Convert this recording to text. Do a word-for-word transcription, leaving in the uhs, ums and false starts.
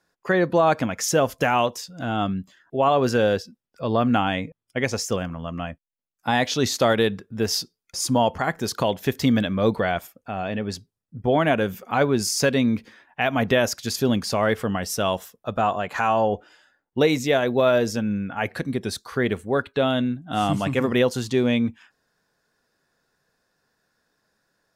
creative block and like self-doubt. Um, while I was a alumni, I guess I still am an alumni, I actually started this small practice called fifteen minute MoGraph. Uh, and it was born out of, I was sitting at my desk, just feeling sorry for myself about like how lazy I was and I couldn't get this creative work done um, like everybody else was doing.